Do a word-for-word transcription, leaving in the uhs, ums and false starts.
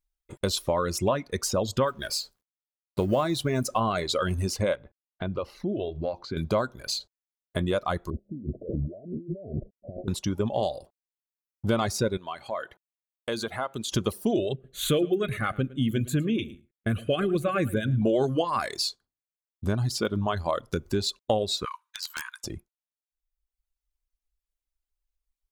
as far as light excels darkness. The wise man's eyes are in his head, and the fool walks in darkness. And yet I perceive that one event happens to them all. Then I said in my heart, as it happens to the fool, so will it happen even to me. And why was I then more wise? Then I said in my heart that this also is vanity.